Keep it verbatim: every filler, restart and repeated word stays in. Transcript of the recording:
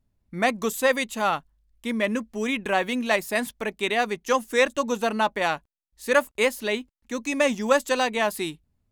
ਮੈਂ ਗੁੱਸੇ ਵਿੱਚ ਹਾਂ ਕਿ ਮੈਨੂੰ ਪੂਰੀ ਡਰਾਈਵਿੰਗ ਲਾਇਸੈਂਸ ਪ੍ਰਕਿਰਿਆ ਵਿੱਚੋਂ ਫਿਰ ਤੋਂ ਗੁਜ਼ਰਨਾ ਪਿਆ ਸਿਰਫ਼ ਇਸ ਲਈ ਕਿਉਂਕਿ ਮੈਂ ਯੂ ਐੱਸ ਚਲਾ ਗਿਆ ਸੀ।